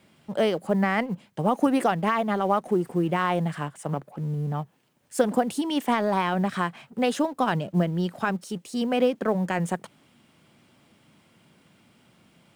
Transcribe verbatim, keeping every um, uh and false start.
เอยกับคนนั้น แต่ว่าคุยไปก่อนได้นะ เราว่าคุย คุยได้นะคะ สำหรับคนนี้เนาะ ส่วนคนที่มีแฟนแล้วนะคะ ในช่วงก่อนเนี่ยเหมือนมีความคิดที่ไม่ได้ตรงกันสัก